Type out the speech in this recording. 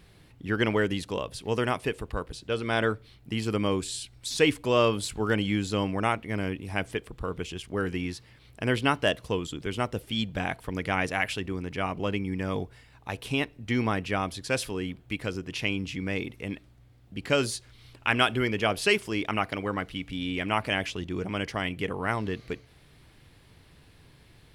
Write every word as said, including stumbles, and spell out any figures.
you're going to wear these gloves. Well, they're not fit for purpose. It doesn't matter. These are the most safe gloves. We're going to use them. We're not going to have fit for purpose. Just wear these. And there's not that closed loop. There's not the feedback from the guys actually doing the job, letting you know, I can't do my job successfully because of the change you made. And because I'm not doing the job safely, I'm not going to wear my P P E. I'm not going to actually do it. I'm going to try and get around it. But